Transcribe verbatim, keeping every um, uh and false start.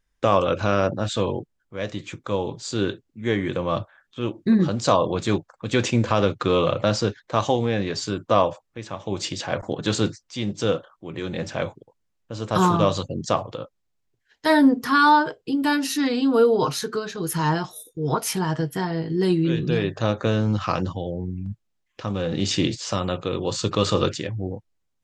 到了，他那首《Ready to Go》是粤语的嘛，就很嗯早我就我就听他的歌了，但是他后面也是到非常后期才火，就是近这五六年才火，但是他出道啊，是很早的。但是他应该是因为《我是歌手》才火起来的，在内娱里面。对对，他跟韩红他们一起上那个《我是歌手》的节目。